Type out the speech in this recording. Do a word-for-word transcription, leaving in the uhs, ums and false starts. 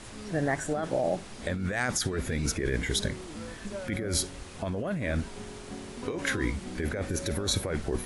the next level. And that's where things get interesting. Because on the one hand, Oaktree, they've got this diversified portfolio.